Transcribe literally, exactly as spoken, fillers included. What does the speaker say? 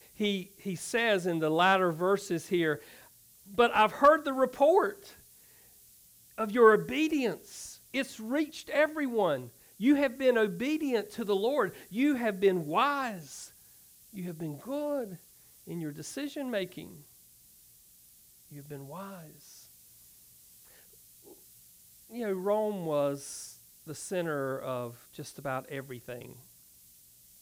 he, he says in the latter verses here, but I've heard the report of your obedience. It's reached everyone. You have been obedient to the Lord. You have been wise. You have been good in your decision making. You have been wise. You know, Rome was the center of just about everything